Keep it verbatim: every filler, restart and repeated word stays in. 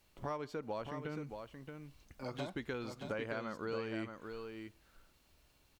Probably said Washington. Probably said Washington. Okay. Just because okay. they, because haven't really, they haven't really